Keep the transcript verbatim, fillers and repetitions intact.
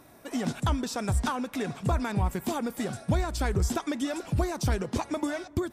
Aim, ambition, that's all me claim. Bad man want to fall me fame. Why I try to stop me game? Why I try to pop my brain?